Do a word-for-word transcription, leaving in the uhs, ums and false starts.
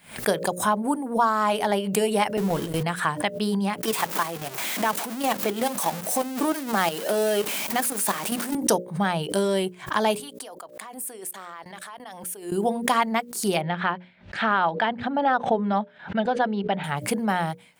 เกิดกับความวุ่นวายอะไรเยอะแยะไปหมดเลยนะคะแต่ปีนี้ปีถัดไปเนี่ยดาวพุธเนี่ยเป็นเรื่องของคนรุ่นใหม่เอ่ยนักศึกษาที่เพิ่งจบใหม่เอ่ยอะไรที่เกี่ยวกับการสื่อสารนะคะหนังสือวงการนักเขียนนะคะข่าวการคมนาคมเนาะมันก็จะมีปัญหาขึ้นมา